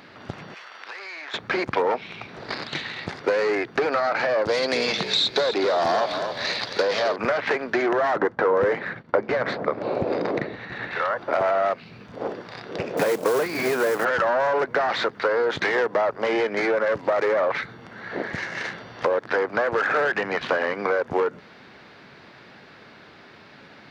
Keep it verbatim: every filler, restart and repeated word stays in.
These people, they do not have any study of, they have nothing derogatory against them. Uh, they believe they've heard all the gossip there is to hear about me and you and everybody else, but they've never heard anything that would